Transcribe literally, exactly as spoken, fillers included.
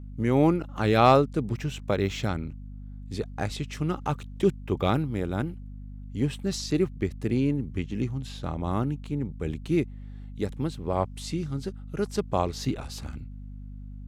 میون عیال تہٕ بہٕ چھس پریشان ز اسہ چھنہٕ اکھ تیُتھ دکان میلان یس نہٕ صرف بہترین بجلی ہند سامان کٕنہِ بلکہ یتھ منٛز واپسی ہنٛز رٕژ پالیسی آسن۔